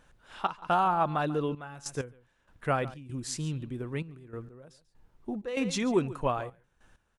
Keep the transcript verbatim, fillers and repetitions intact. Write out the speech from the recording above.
"Ha ha, my little master," cried he who seemed to be the ringleader of the rest. "Who bade you inquire?"